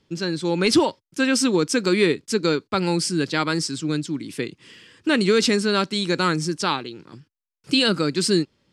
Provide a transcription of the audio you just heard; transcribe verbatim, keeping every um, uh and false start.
先生说没错，这就是我这个月这个办公室的加班时数跟助理费。那你就会牵涉到第一个当然是诈领嘛，第二个就是